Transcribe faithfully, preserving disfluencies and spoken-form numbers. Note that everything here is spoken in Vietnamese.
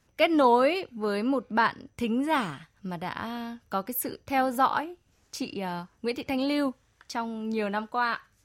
kết nối với một bạn thính giả mà đã có cái sự theo dõi chị uh, Nguyễn Thị Thanh Lưu trong nhiều năm qua.